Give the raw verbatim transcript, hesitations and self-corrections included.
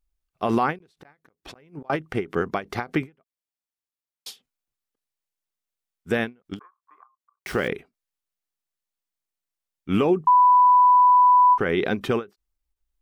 Align a stack of plain white paper by tapping it on. Then lift the output tray. Load tray until it's